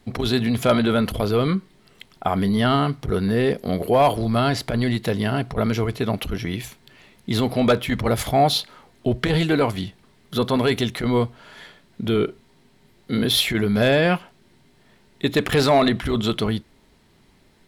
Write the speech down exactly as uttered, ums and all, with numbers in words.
composé d'une femme et de vingt-trois hommes, arméniens, polonais, hongrois, roumains, espagnols, italiens, et pour la majorité d'entre eux juifs. Ils ont combattu pour la France au péril de leur vie. Vous entendrez quelques mots de Monsieur le maire. Étaient présents les plus hautes autorités